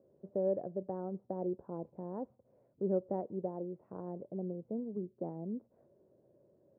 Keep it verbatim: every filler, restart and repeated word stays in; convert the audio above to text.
episode of the Balanced Baddie podcast. We hope that you baddies had an amazing weekend.